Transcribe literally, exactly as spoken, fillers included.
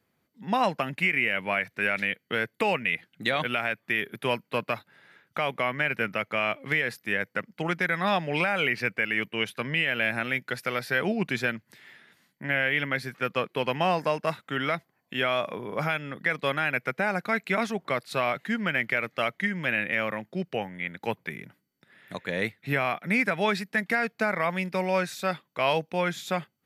Maltan kirjeenvaihtajani Toni Joo. lähetti tuolta tuota, kaukaa merten takaa viestiä, että tuli teidän aamun lällisetelijutuista mieleen. Hän linkkasi tällaiseen uutisen ilmeisesti tuolta Maltalta, kyllä. Ja hän kertoo näin, että täällä kaikki asukkaat saa kymmenen kertaa kymmenen euron kupongin kotiin. Okei. Okay. Ja niitä voi sitten käyttää ravintoloissa, kaupoissa,